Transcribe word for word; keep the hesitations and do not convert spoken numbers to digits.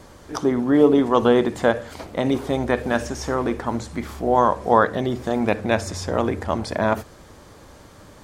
really related to anything that necessarily comes before or anything that necessarily comes after.